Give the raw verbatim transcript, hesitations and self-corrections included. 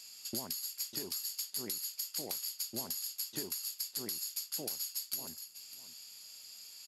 One, two, three, four. One, two, three, four. One.